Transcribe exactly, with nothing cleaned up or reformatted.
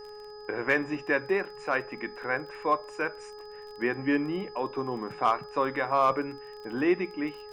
Wenn sich der derzeitige Trend fortsetzt, werden wir nie autonome Fahrzeuge haben, lediglich